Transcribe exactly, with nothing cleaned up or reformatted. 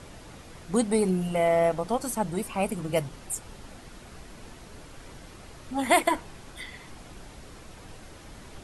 بيض بالبطاطس هتدوقيه في حياتك بجد.